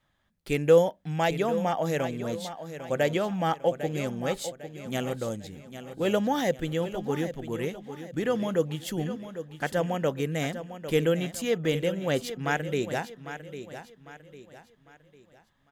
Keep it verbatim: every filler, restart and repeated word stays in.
kendo ma joma ohero ng'wech koda joma ok ong'eyo ng'wech nyalo donje. Welo moa e pinje mopogore opogore biro mondo gichung' kata mondo gine, kendo nitie bende ng'wech mar ndiga